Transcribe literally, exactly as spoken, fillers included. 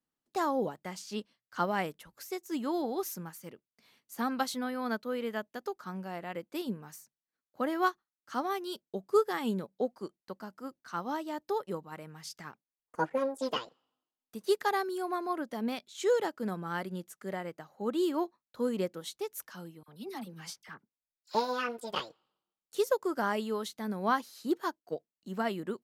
板を渡し、川へ直接用を済ませる。桟橋のようなトイレだったと考えられています。これは川に屋外の屋と書く川屋と呼ばれました。古墳時代。敵から身を守るため、集落の周りに作られた堀をトイレとして使うようになりました。平安時代。貴族が愛用したのは火箱、いわゆる